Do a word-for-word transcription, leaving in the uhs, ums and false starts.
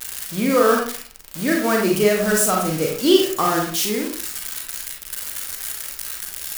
You're, you're going to give her something to eat, aren't you?